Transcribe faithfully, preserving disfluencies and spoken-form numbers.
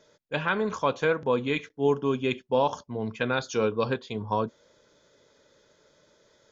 به همین خاطر با یک برد و یک باخت ممکن است جایگاه تیم‌ها